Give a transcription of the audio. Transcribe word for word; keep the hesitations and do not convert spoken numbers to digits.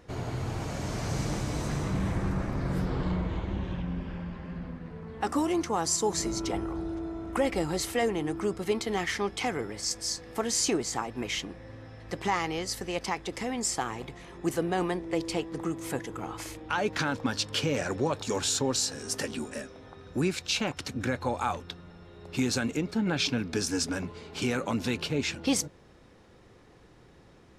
According to our sources, General, Grego has flown in a group of international terrorists for a suicide mission. The plan is for the attack to coincide with the moment they take the group photograph. I can't much care what your sources tell you, Em. We've checked Grego out. He is an international businessman here on vacation. His